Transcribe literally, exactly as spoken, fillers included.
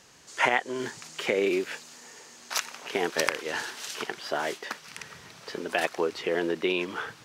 Patton Cave camp area, campsite. It's in the backwoods here in the Deem.